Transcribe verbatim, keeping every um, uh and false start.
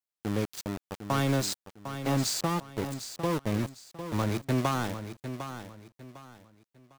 to make some of the finest and softest clothing money can buy.